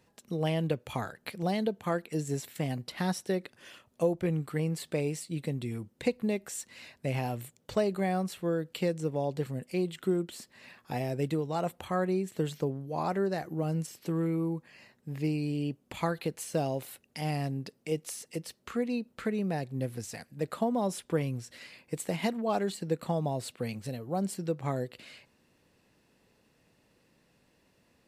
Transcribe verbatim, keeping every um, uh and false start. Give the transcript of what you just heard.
Landa Park. Landa Park is this fantastic open green space. You can do picnics. They have playgrounds for kids of all different age groups. Uh, they do a lot of parties. There's the water that runs through the park itself, and it's it's pretty pretty magnificent. The Comal Springs, it's the headwaters to the Comal Springs, and it runs through the park.